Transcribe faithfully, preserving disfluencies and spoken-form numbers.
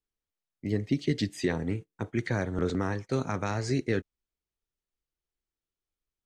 Gli antichi egiziani applicarono lo smalto a vasi e oggetti.